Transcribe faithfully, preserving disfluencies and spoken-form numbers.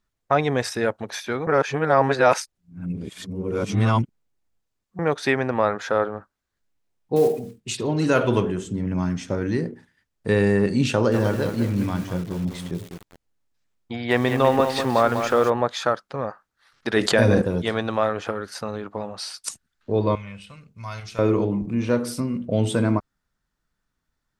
Hangi mesleği yapmak istiyorum? Uğraşımın amcası Yemin mı yoksa yeminli mali müşavir mi? O işte onu ileride olabiliyorsun yeminli mali müşavirliği. Ee, inşallah İnşallah ileride ileride yeminli mali müşavir olmak istiyorum. Yeminli Yeminli olmak için olmak için mali mali müşavir müşavir. olmak şart değil mi? Direkt yani Evet, evet. yeminli mali müşavir sınavına girip olamazsın. Olamıyorsun. Mali müşavir olacaksın. on sene